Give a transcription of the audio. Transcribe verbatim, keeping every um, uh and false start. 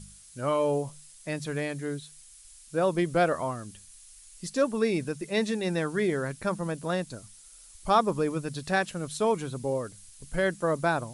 "No," answered Andrews. "They'll be better armed." He still believed that the engine in their rear had come from Atlanta, probably with a detachment of soldiers aboard, prepared for a battle.